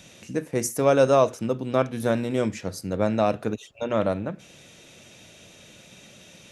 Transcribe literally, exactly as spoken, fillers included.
şekilde festival adı altında bunlar düzenleniyormuş aslında. Ben de arkadaşımdan öğrendim.